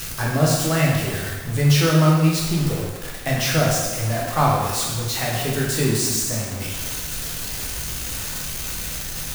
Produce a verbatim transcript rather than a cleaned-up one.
I must land here, venture among these people, and trust in that providence which had hitherto sustained me.